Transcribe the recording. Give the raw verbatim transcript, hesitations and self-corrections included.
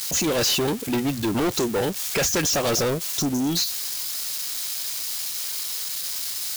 Configuration, les villes de Montauban, Castelsarrasin, Toulouse,